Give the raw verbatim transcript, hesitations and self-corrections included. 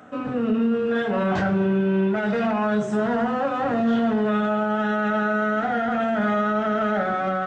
محمد رسول